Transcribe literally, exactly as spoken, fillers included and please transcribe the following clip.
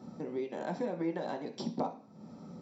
and Reynerd I feel like Reynerd I need to keep up